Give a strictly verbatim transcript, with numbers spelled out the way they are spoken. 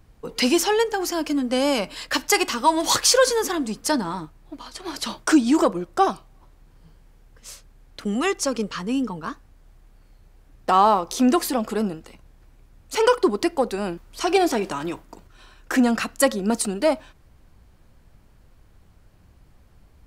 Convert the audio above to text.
되게 설렌다고 생각했는데 갑자기 다가오면 확 싫어지는 사람도 있잖아. 어, 맞아 맞아. 그 이유가 뭘까? 동물적인 반응인 건가? 나 김덕수랑 그랬는데 생각도 못했거든. 사귀는 사이도 아니었고 그냥 갑자기 입 맞추는데